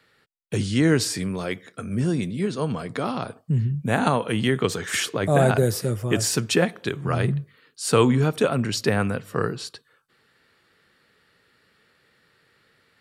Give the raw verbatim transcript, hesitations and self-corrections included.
a year seemed like a million years. Oh my God. Mm-hmm. Now a year goes like, like oh, that. It goes so fast. It's subjective, right? Mm-hmm. So you have to understand that first.